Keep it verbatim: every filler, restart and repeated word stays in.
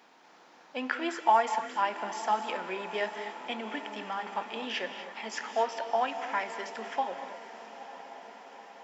Increased oil supply from Saudi Arabia and weak demand from Asia has caused oil prices to fall.